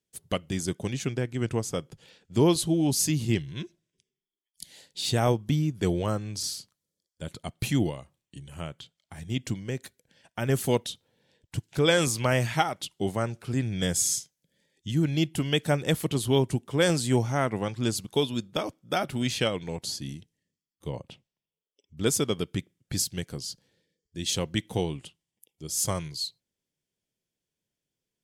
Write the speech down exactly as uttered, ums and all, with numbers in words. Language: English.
but there's a condition there given to us that those who will see him shall be the ones that are pure in heart. I need to make an effort to cleanse my heart of uncleanness. You need to make an effort as well to cleanse your heart of uncleanness, because without that we shall not see God. Blessed are the peacemakers. They shall be called the sons